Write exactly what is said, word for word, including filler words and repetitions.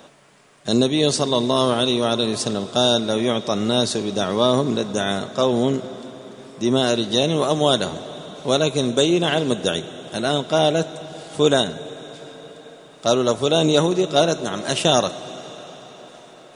النبي صلى الله عليه وعلى وسلم قال: لو يعطى الناس بدعواهم لادعى قوم دماء رجال وأموالهم، ولكن بين على المدعي. الآن قالت فلان، قالوا له فلان يهودي، قالت نعم، أشارت